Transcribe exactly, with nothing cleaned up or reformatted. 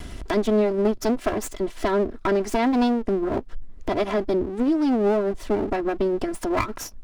The engineer leaped in first and found, on examining the rope, that it had been really worn through by rubbing against the rocks.